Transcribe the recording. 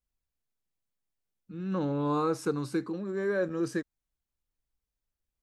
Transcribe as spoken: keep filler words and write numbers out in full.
Nossa, não sei como, é, não sei.